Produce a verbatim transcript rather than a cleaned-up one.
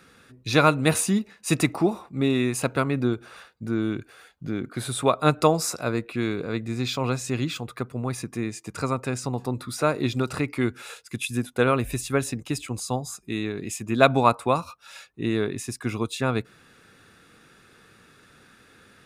Gérald, merci. C'était court, mais ça permet de de de que ce soit intense avec, heu, avec des échanges assez riches. En tout cas, pour moi, c'était c'était très intéressant d'entendre tout ça et je noterai que ce que tu disais tout à l'heure, les festivals, c'est une question de sens et heu et c'est des laboratoires et heu et c'est ce que je retiens avec